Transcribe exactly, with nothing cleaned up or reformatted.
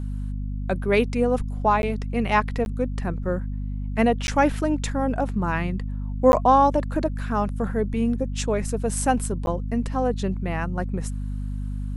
A great deal of quiet, inactive good temper, and a trifling turn of mind were all that could account for her being the choice of a sensible, intelligent man like Mister